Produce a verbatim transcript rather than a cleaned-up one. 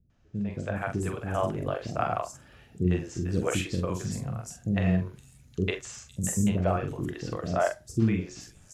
things that have to do with a healthy lifestyle is, is what she's focusing on. And it's an invaluable resource. I, please